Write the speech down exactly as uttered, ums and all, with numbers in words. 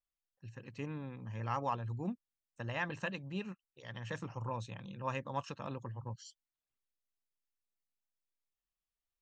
الفرقتين هيلعبوا على الهجوم، فاللي هيعمل فرق كبير يعني انا شايف الحراس، يعني اللي هو هيبقى ماتش تألق الحراس.